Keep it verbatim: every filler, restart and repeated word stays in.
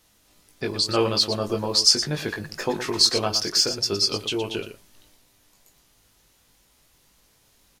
It was known as one of the most significant cultural scholastic centers of Georgia.